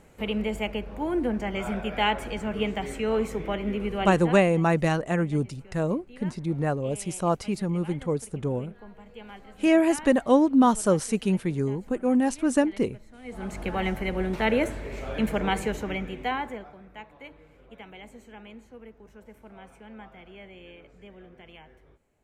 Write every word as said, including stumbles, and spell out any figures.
Des d'aquest punt, doncs, a les entitats és orientació i suport individualitzat. By the way, Maybel Erudito, continued Nello as he saw Tito moving towards the door, here has been old Maso seeking for you, but your nest was empty. Doncs, que volen fer de voluntàries, informació sobre entitats, el contacte i també l'assessorament sobre cursos de formació en matèria de, de voluntariat.